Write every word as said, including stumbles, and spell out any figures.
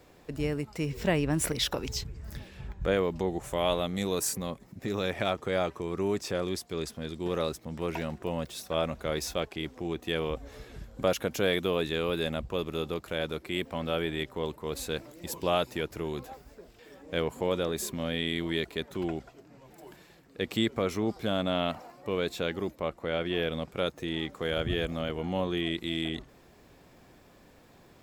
Dijeliti fra Ivan Slišković. Pa evo, Bogu hvala, milosno, bilo je jako, jako vruće, ali uspjeli smo, izgurali smo Božjom pomoću, stvarno kao i svaki put. Evo, baš kad čovjek dođe ovdje na Podbrdo do kraja do Kipa, onda vidi koliko se isplatio trud. Evo, hodali smo i uvijek je tu ekipa Župljana, poveća grupa koja vjerno prati, koja vjerno evo moli i